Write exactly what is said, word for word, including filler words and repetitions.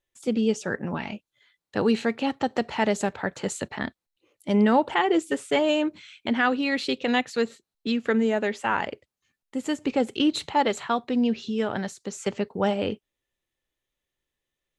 to be a certain way, but we forget that the pet is a participant, and no pet is the same in how he or she connects with you from the other side. This is because each pet is helping you heal in a specific way.